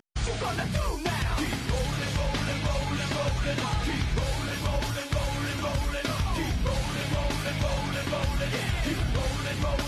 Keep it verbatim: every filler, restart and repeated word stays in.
You gonna do now? Keep rolling, rolling, rolling, rolling. Keep rolling, rolling, rolling, rolling. Keep rolling, rolling, rolling, rolling. Keep rolling, rolling.